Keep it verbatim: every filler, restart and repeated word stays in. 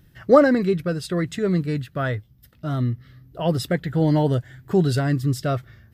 One, I'm engaged by the story. Two, I'm engaged by um, all the spectacle and all the cool designs and stuff.